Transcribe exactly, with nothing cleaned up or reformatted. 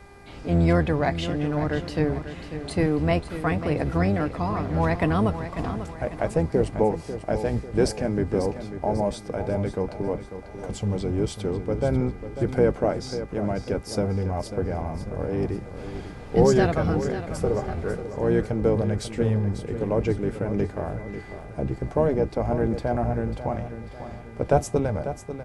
in your direction in order to to make, frankly, a greener car, more economical. I, I think there's both. I think this can be built almost identical to what consumers are used to, but then you pay a price. You might get seventy miles per gallon or eighty. Or instead, you can, of one instead of one hundred. Or you can build an extreme, ecologically friendly car, and you can probably get to one hundred ten or one hundred twenty. But that's the limit. That's the limit.